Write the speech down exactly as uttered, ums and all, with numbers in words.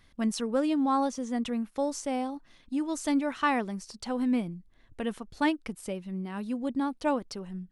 When Sir William Wallace is entering full sail, you will send your hirelings to tow him in, but if a plank could save him now, you would not throw it to him.